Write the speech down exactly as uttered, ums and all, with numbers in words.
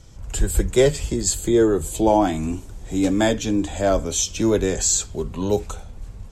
To forget his fear of flying, he imagined how the stewardess would look.